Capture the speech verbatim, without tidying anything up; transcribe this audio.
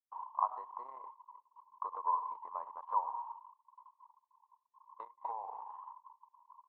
当てて言葉を聞いてまいりましょう。栄光、